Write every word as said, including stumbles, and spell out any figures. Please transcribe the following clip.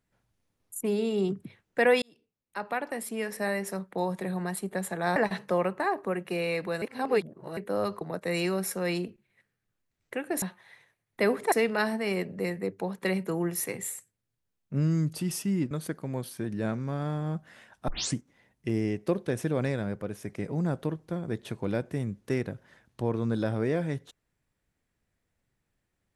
Sí, pero y aparte así, o sea, de esos postres o masitas saladas, las tortas, porque bueno, voy de todo, como te digo, soy, creo que, ¿te gusta? Soy más de, de, de postres dulces. Mm, sí, sí, no sé cómo se llama. Ah, sí, eh, torta de selva negra, me parece que una torta de chocolate entera. Por donde las veas es